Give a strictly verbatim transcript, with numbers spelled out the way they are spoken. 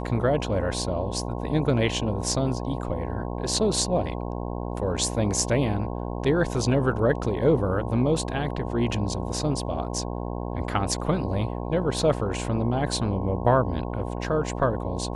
congratulate ourselves that the inclination of the sun's equator is so slight, for as things stand, the Earth is never directly over the most active regions of the sunspots, and consequently never suffers from the maximum bombardment of charged particles